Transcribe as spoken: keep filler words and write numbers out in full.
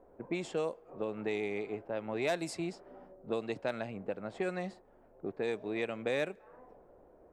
El piso donde está hemodiálisis, donde están las internaciones, que ustedes pudieron ver.